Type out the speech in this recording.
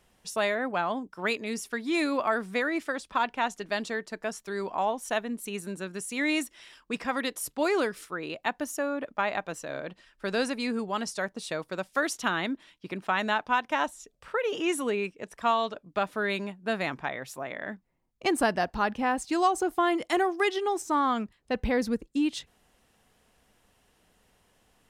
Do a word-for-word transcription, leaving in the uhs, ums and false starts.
Slayer, well, great news for you. Our very first podcast adventure took us through all seven seasons of the series. We covered it spoiler-free, episode by episode. For those of you who want to start the show for the first time, you can find that podcast pretty easily. It's called Buffering the Vampire Slayer. Inside that podcast, you'll also find an original song that pairs with each